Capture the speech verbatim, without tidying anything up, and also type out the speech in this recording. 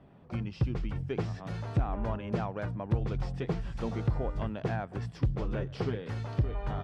It should be fixed. Uh-huh. Time running out as my Rolex tick. Don't get caught on the Ave, it's too electric.